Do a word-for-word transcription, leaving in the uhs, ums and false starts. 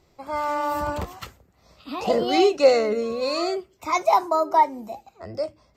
데뷔게린. 가자 먹었는데. 안 돼?